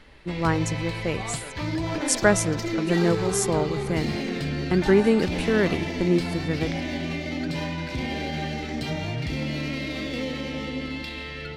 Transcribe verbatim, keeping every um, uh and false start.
the lines of your face, expressive of the noble soul within, and breathing of purity beneath the vivid